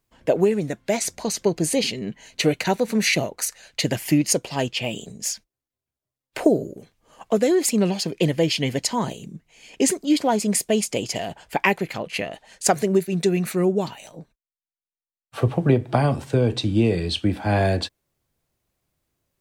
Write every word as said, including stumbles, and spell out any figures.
that we're in the best possible position to recover from shocks to the food supply chains. Paul, although we've seen a lot of innovation over time, isn't utilising space data for agriculture something we've been doing for a while? For probably about thirty years, we've had